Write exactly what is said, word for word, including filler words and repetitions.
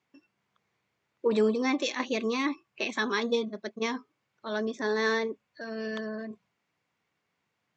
ujung-ujungnya nanti akhirnya kayak sama aja dapatnya. Kalau misalnya eh,